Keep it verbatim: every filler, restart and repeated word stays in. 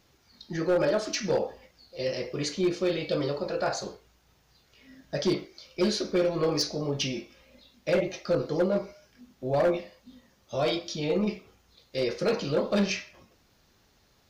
Jogou o melhor futebol. É, é por isso que foi eleito a melhor contratação. Aqui, ele superou nomes como de Eric Cantona, Roy Keane, é, Frank Lampard,